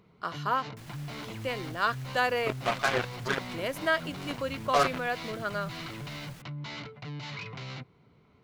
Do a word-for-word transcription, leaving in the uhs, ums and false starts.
आहा, कितें लागता रे! चिंतलेंच ना इतली बरी कॉफी मेळत म्हूण हांगां.